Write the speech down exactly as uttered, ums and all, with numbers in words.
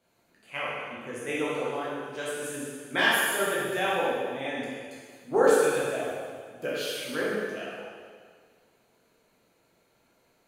count, because they don't align with justice's masks are the devil mandate. Worse than the devil, the shrimp devil.